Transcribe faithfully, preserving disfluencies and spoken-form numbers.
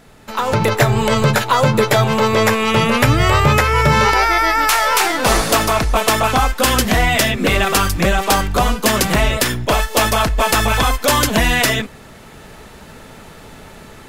Outcome, outcome. Pop कौन है मेरा बाप, मेरा पॉप कौन कौन है? पॉप पॉप पॉप पॉप कौन है?